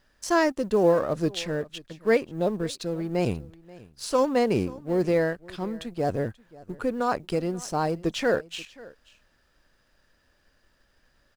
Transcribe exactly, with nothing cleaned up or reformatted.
Outside the door of the church, a great number still remained. So many were there come together who could not get inside the church.